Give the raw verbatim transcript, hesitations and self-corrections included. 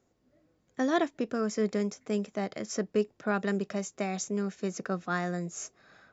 A lot of people also don't think that it's a big problem because there's no physical violence